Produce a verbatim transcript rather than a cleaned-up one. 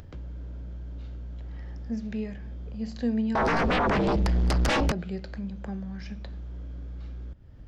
сбер, если у меня астма болит, какая таблетка не поможет?